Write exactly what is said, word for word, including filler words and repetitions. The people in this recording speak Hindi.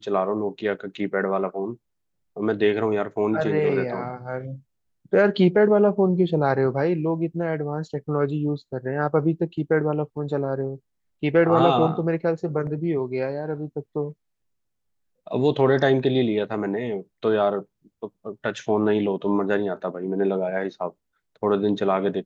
चला रहा हूँ नोकिया का कीपैड वाला फोन। और मैं देख रहा हूँ यार, फोन ही अरे चेंज कर देता हूँ। यार, तो यार कीपैड वाला फोन क्यों चला रहे हो भाई? लोग इतना एडवांस टेक्नोलॉजी यूज कर रहे हैं, आप अभी तक कीपैड वाला फोन चला रहे हो? कीपैड वाला फोन तो हाँ, मेरे ख्याल से बंद भी हो गया यार अभी तक तो। अब वो थोड़े टाइम के लिए लिया था मैंने। तो यार, तो टच फोन नहीं लो तो मजा नहीं आता भाई, मैंने लगाया हिसाब। थोड़े दिन चला के